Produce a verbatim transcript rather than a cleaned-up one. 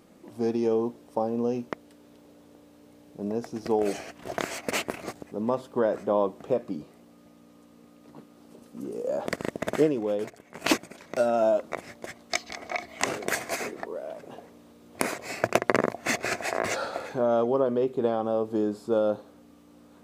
video finally, and this is old the muskrat dog Peppy. Yeah. Anyway, uh, uh, what I make it out of is uh,